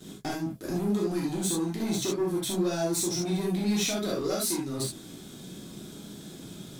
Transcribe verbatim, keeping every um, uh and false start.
And, and you've got a way to do so, please jump over to uh, social media and give me a shout out. I love seeing those.